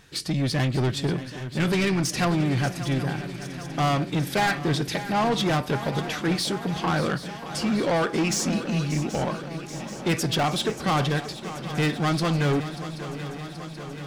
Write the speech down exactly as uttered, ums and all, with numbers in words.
to use Angular two. I don't think anyone's telling you you have to do that. Um, in fact, there's a technology out there called the Tracer Compiler, T R A C E U R. It's a JavaScript project. It runs on Node.